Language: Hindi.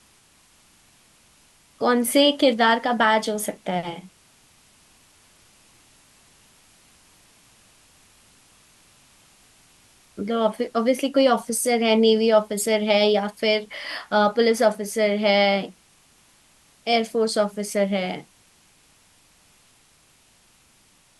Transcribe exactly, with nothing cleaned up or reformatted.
कौन से किरदार का बैज हो सकता है? मतलब ऑब्वियसली कोई ऑफिसर है, नेवी ऑफिसर है या फिर पुलिस ऑफिसर है, एयरफोर्स ऑफिसर है।